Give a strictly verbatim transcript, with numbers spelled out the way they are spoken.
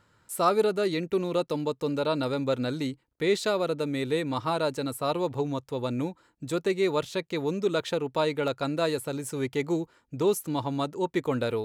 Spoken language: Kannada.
ಸಾವಿರದ ಎಂಟುನೂರ ತೊಂಬತ್ತೊಂದರ ನವೆಂಬರ್ನಲ್ಲಿ, ಪೇಶಾವರದ ಮೇಲೆ ಮಹಾರಾಜನ ಸಾರ್ವಭೌಮತ್ವವನ್ನು, ಜೊತೆಗೆ ವರ್ಷಕ್ಕೆ ಒಂದು ಲಕ್ಷ ರೂಪಾಯಿಗಳ ಕಂದಾಯ ಸಲ್ಲಿಸುವಿಕೆಗೂ ದೋಸ್ತ್ ಮೊಹಮ್ಮದ್ ಒಪ್ಪಿಕೊಂಡರು.